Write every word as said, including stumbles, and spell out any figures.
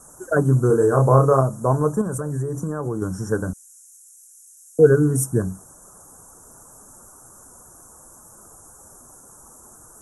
Ya gibi böyle ya. Bardağa damlatıyorsun ya sanki zeytinyağı koyuyorsun şişeden. Böyle bir viski.